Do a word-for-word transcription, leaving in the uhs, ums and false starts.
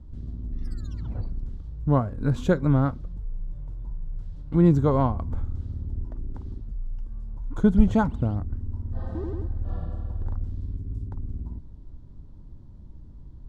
Right, let's check the map. We need to go up. Could we jack that?